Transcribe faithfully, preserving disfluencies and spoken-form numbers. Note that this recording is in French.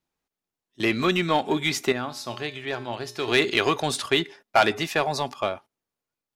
Les monuments augustéens sont régulièrement restaurés et reconstruits par les différents empereurs.